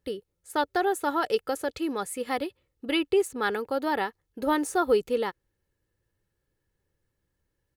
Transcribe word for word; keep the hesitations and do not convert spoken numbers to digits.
ଫୋର୍ଟଟି ସତରଶହ ଏକଷଠି ମସିହାରେ ବ୍ରିଟିଶ୍‌ମାନଙ୍କ ଦ୍ୱାରା ଧ୍ୱଂସ ହୋଇଥିଲା ।